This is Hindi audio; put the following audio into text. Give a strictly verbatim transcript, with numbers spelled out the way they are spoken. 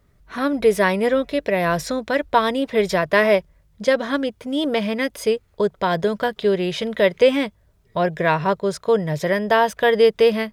हम डिज़ाइनरों के प्रयासों पर पानी फिर जाता है जब हम इतनी मेहनत से उत्पादों का क्यूरेशन करते हैं और ग्राहक उसको नज़रअंदाज़ कर देते हैं।